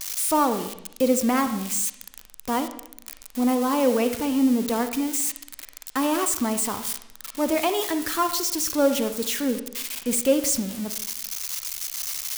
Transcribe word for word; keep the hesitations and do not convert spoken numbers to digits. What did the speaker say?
Folly, it is madness. But when I lie awake by him in the darkness, I ask myself whether any unconscious disclosure of the truth escapes me in the